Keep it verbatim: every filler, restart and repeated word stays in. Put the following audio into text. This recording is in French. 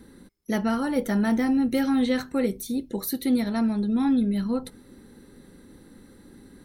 La parole est à Madame Bérengère Poletti, pour soutenir l'amendement numéro